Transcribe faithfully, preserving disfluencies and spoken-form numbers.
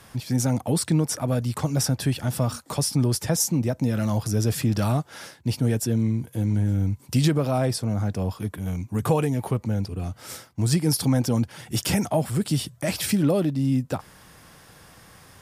ich will nicht sagen ausgenutzt, aber die konnten das natürlich einfach kostenlos testen. Die hatten ja dann auch sehr, sehr viel da. Nicht nur jetzt im, im D J-Bereich, sondern halt auch äh, Recording-Equipment oder Musikinstrumente. Und ich kenne auch wirklich echt viele Leute, die da